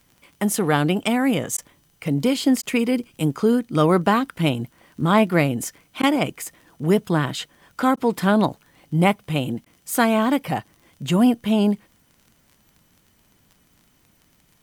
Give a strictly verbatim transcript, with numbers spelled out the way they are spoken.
and surrounding areas. Conditions treated include lower back pain, migraines, headaches, whiplash, carpal tunnel, neck pain, sciatica, joint pain,